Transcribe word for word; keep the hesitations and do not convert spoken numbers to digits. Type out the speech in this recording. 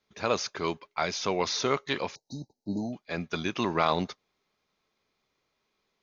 telescope I saw a circle of deep blue and the little round